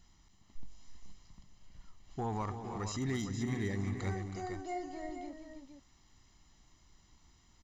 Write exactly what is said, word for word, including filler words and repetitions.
Повар Василий Емельяненко.